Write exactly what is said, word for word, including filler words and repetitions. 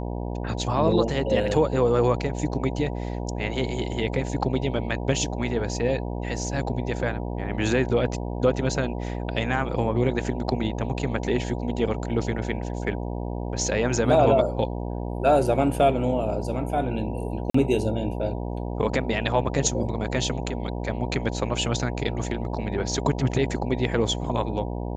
سبحان الله تهدي يعني. هو هو هو كان في كوميديا يعني، هي هي هي كان في كوميديا ما ما تبانش كوميديا، بس هي تحسها كوميديا فعلا يعني، مش زي دلوقتي. دلوقتي مثلا اي نعم هو بيقول لك ده فيلم كوميدي، انت ممكن ما تلاقيش فيه كوميديا غير كله فين وفين في الفيلم، بس ايام زمان لا هو لا هو لا زمان فعلا، هو زمان فعلا ال- الكوميديا زمان فعلا. هو كان يعني هو ما كانش ما كانش ممكن كان ممكن ما يتصنفش مثلا كأنه فيلم كوميدي، بس كنت بتلاقي فيه كوميديا حلوه سبحان الله.